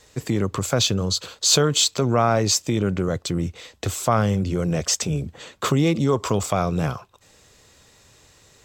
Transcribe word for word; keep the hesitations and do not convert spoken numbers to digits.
theater professionals, search the Rise Theater directory to find your next team. Create your profile now.